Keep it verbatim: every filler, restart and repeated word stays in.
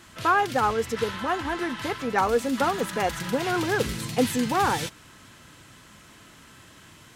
five dollars to get one hundred fifty dollars in bonus bets, win or lose, and see why